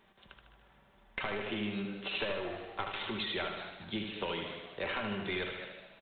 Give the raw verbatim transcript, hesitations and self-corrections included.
Cair hi'n llew arllwysiad ieithoedd ehangdir